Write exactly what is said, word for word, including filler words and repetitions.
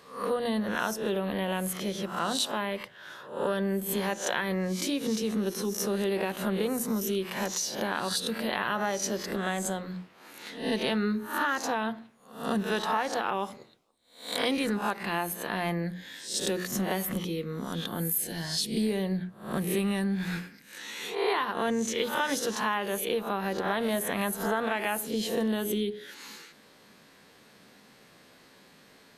wohne in Ausbildung in der Landeskirche Braunschweig und sie hat einen tiefen, tiefen Bezug zu Hildegard von Bingens Musik, hat da auch Stücke erarbeitet, gemeinsam mit ihrem Vater und wird heute auch in diesem Podcast ein Stück zum Besten geben und uns äh, spielen und singen. Ja, und ich freue mich total, dass Eva heute bei mir ist, ein ganz besonderer Gast, wie ich finde. Sie